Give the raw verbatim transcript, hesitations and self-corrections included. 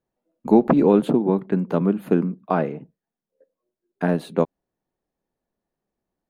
Gopi also worked in Tamil film "I" as Doctor